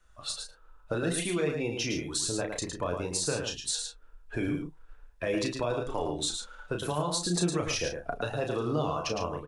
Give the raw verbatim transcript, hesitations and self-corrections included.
A Lithuanian Jew was selected by the insurgents, who, aided by the Poles, advanced into Russia at the head of a large army.